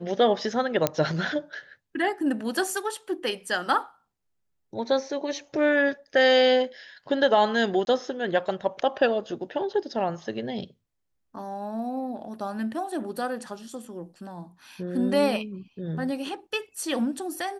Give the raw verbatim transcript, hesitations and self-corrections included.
모자 없이 사는 게 낫지 않아? 그래? 근데 모자 쓰고 싶을 때 있지 않아? 모자 쓰고 싶을 때, 근데 나는 모자 쓰면 약간 답답해가지고 평소에도 잘 안 쓰긴 해. 어, 어, 나는 평소에 모자를 자주 써서 그렇구나. 근데 음, 음, 만약에 햇빛이 엄청 센